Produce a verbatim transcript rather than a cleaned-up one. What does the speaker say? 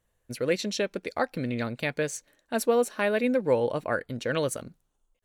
its relationship with the art community on campus, as well as highlighting the role of art in journalism.